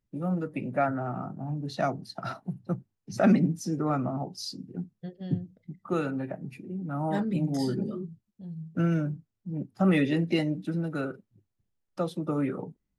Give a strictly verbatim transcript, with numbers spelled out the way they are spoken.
提供的饼干啊，然后的下午茶、三明治都还蛮好吃的。嗯嗯，个人的感觉。然后苹果的，嗯嗯嗯，他们有间店就是那个到处都有，